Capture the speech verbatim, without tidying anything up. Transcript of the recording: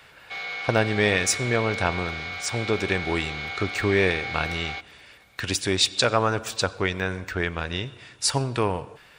하나님의 생명을 담은 성도들의 모임, 그 교회만이, 그리스도의 십자가만을 붙잡고 있는 교회만이 성도,